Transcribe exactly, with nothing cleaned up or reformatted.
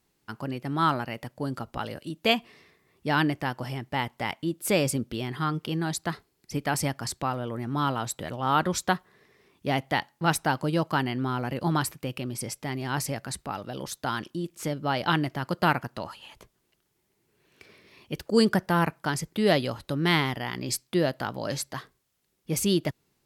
onko niitä maalareita kuinka paljon itse ja annetaanko heidän päättää itse esim. Pienhankinnoista, siitä asiakaspalvelun ja maalaustyön laadusta ja että vastaako jokainen maalari omasta tekemisestään ja asiakaspalvelustaan itse vai annetaanko tarkat ohjeet. Että kuinka tarkkaan se työjohto määrää niistä työtavoista ja siitä,